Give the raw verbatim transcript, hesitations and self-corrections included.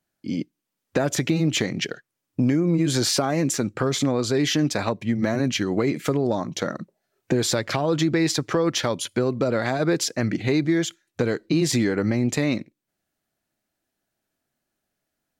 That's a game changer. Noom uses science and personalization to help you manage your weight for the long term. Their psychology-based approach helps build better habits and behaviors that are easier to maintain.